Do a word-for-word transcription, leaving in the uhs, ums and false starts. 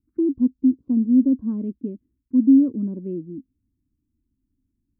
സൂഫി ഭക്തി സംഗീതധാരയ്ക്ക് പുതിയ ഉണർവേകി.